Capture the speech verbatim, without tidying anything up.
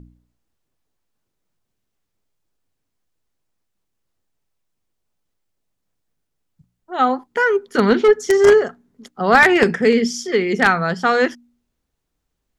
哦，但怎么说，其实偶尔也可以试一下吧，稍微